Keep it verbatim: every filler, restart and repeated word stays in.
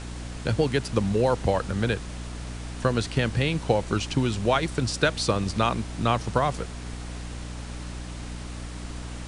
And we'll get to the more part in a minute. From his campaign coffers to his wife and stepson's not not for profit.